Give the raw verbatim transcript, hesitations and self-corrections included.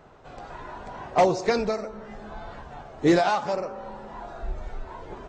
أو اسكندر إلى آخر